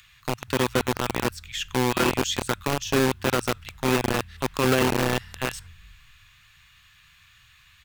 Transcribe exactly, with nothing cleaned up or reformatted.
komputerowego dla mieleckich szkół już się zakończył. Teraz aplikujemy o kolejny